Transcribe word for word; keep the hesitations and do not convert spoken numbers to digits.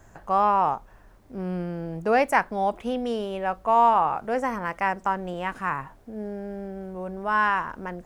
ก็ด้วยจากงบที่มีแล้วก็ด้วยสถานการณ์ตอนนี้อะค่ะวุ้นว่ามัน